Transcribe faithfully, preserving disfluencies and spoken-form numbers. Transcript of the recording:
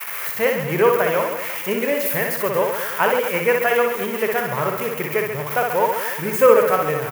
ᱴᱷᱮᱱ ᱦᱤᱨᱟᱹᱣ ᱛᱟᱭᱚᱢ ᱤᱝᱨᱮᱡᱽ ᱯᱷᱮᱱᱥ ᱠᱚᱫᱚ ᱟᱞᱮ ᱮᱜᱮᱨ ᱛᱟᱭᱚᱢ ᱤᱧ ᱞᱮᱠᱟᱱ ᱵᱷᱟᱨᱚᱛᱤᱭᱚ ᱠᱨᱤᱠᱮᱴ ᱵᱷᱚᱠᱛᱟ ᱠᱚ ᱨᱤᱥᱟᱹᱣ ᱨᱟᱠᱟᱵ ᱞᱮᱱᱟ।